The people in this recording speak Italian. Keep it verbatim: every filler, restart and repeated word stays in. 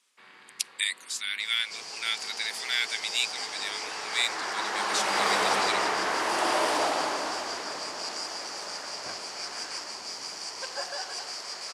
Ecco, sta arrivando un'altra telefonata, mi dicono, vediamo un momento, poi dobbiamo assolutamente chiudere.